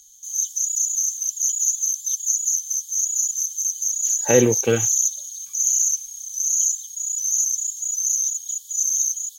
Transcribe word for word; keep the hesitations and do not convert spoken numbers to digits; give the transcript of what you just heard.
حلو الكلام.